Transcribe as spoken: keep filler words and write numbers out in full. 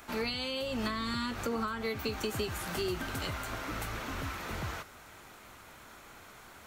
Gray na two hundred fifty-six gig. Ito.